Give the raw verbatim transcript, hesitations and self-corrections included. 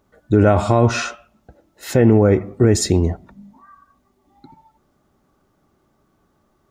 de la Roush Fenway Racing.